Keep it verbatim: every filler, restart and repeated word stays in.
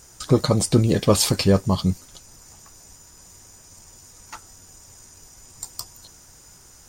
Kannst du nie etwas verkehrt machen.